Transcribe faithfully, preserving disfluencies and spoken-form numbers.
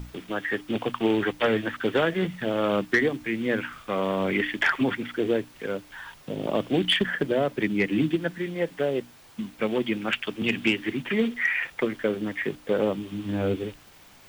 Значит, ну, как вы уже правильно сказали, берем пример, если так можно сказать, от лучших, да, премьер-лиги, например, да, и проводим наш турнир без зрителей, только, значит,